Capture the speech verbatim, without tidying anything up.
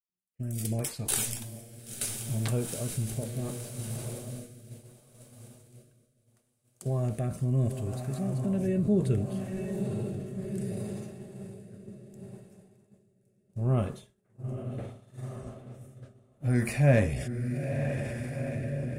Turn the mics up and hope that I can pop that wire back on afterwards, because that's going to be important. Right. Okay.